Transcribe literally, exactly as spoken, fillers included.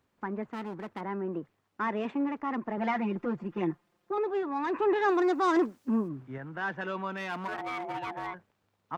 പഞ്ചസാര ഇവിടെ തരാൻ വേണ്ടി ആ റേഷൻ കടക്കാരൻ പ്രകലാദം എടുത്തു വെച്ചിരിക്കുകയാണ്. ഒന്ന് പോയി വാങ്ങിക്കൊണ്ടിരാൻ പറഞ്ഞപ്പോ അവന് എന്താ ശലോമോനെ അമ്മ